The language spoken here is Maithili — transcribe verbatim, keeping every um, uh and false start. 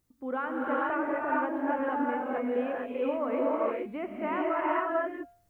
पुरान चट्टान संरचना सब में से एक सेहो अछि जे सौ वर्ष